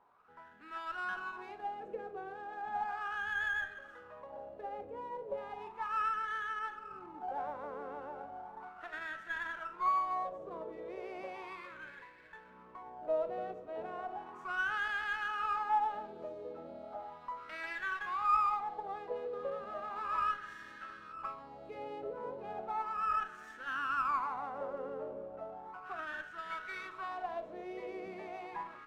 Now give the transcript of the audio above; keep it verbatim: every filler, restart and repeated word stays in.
No la olvides jamás, pequeña, y canta. Es hermoso vivir con esperanza. El amor puede más que lo que pasa. Eso quise decir.